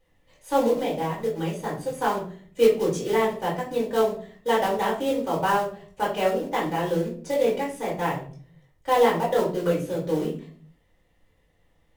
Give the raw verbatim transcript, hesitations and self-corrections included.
Sau mỗi mẻ đá được máy sản xuất xong, việc của chị Lan và các nhân công là đóng đá viên vào bao và kéo những tảng đá lớn chất lên các xe tải. Ca làm bắt đầu từ bảy giờ tối.